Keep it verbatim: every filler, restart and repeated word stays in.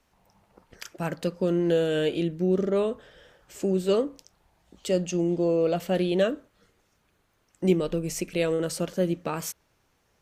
Parto con eh, il burro fuso, ci aggiungo la farina, di modo che si crea una sorta di pasta